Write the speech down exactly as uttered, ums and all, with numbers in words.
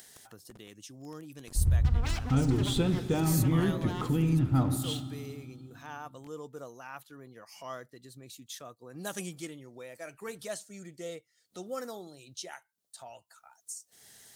today that you weren't even expecting. I was sent down here to clean house. So big, and you have a little bit of laughter in your heart that just makes you chuckle, and nothing can get in your way. I got a great guest for you today, the one and only Jack Talcott.